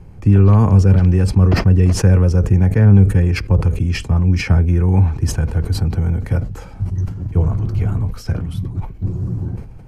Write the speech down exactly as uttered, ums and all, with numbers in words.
Tilla, az er em dé es Maros megyei szervezetének elnöke, és Pataki István újságíró. Tisztelettel köszöntöm Önöket. Jó napot kívánok, szervusztok!